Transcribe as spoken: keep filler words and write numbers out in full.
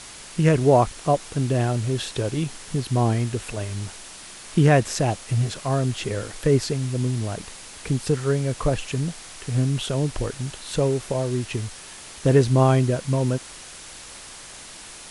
He had walked up and down his study, his mind aflame. He had sat in his armchair, facing the moonlight, considering a question to him so important, so far-reaching, that his mind at moment